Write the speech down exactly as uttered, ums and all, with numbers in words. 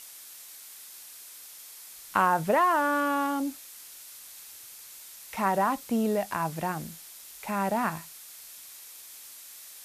Avram. Karati Avram. Kara.